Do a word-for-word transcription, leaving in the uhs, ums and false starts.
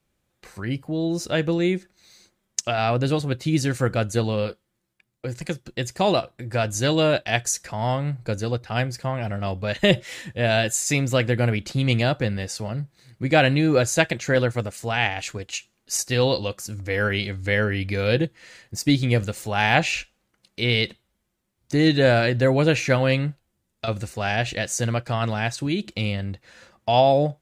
prequels, I believe. Uh, there's also a teaser for Godzilla. I think it's, it's called a Godzilla X Kong, Godzilla times Kong. I don't know, but uh, it seems like they're going to be teaming up in this one. We got a new, a second trailer for The Flash, which still looks very, very good. And speaking of The Flash, it did. Uh, there was a showing of The Flash at CinemaCon last week, and all